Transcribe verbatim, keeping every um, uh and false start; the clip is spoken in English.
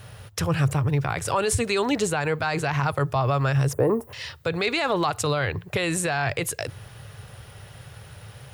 don't have that many bags. Honestly, the only designer bags I have are bought by my husband, but maybe I have a lot to learn because uh, it's